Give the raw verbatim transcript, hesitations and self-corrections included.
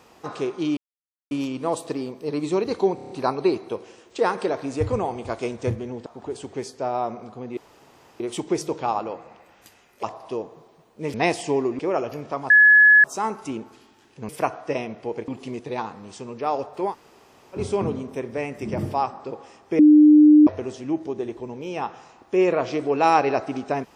anche i, i nostri revisori dei conti l'hanno detto, c'è anche la crisi economica che è intervenuta su, questa, come dire, su questo calo. Non è solo che ora la giunta Mazzanti nel frattempo, per gli ultimi tre anni, sono già otto anni, quali sono gli interventi che ha fatto per, per lo sviluppo dell'economia, per agevolare l'attività